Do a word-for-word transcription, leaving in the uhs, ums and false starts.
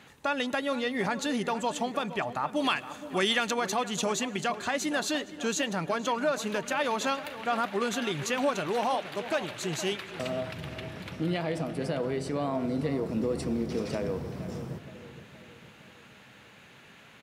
但林丹用言语和肢体动作充分表达不满。唯一让这位超级球星比较开心的事，就是现场观众热情的加油声，让他不论是领先或者落后，都更有信心。呃，明天还有一场决赛，我也希望明天有很多球迷给我加油。